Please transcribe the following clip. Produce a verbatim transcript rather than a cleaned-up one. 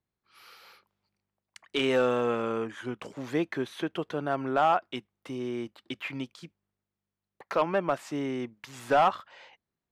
Et euh, je trouvais que ce Tottenham-là était, est une équipe quand même assez bizarre